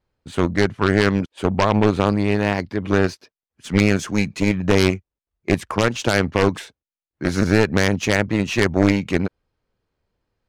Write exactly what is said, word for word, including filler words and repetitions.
So good for him. So Bombo's on the inactive list. It's me and Sweet Tea today. It's crunch time, folks. This is it, man. Championship week. And